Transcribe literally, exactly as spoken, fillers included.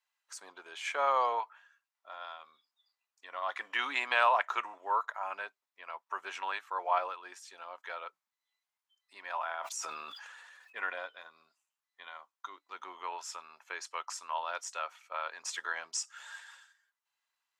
listening to this show. Um, you know, I can do email. I could work on it, you know, provisionally for a while at least. You know, I've got a, email apps and internet and, you know, go- the Googles and Facebooks and all that stuff, uh, Instagrams.